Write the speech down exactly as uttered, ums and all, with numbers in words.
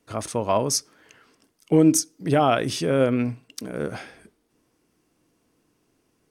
Kraft voraus. Und ja, ich ähm, äh,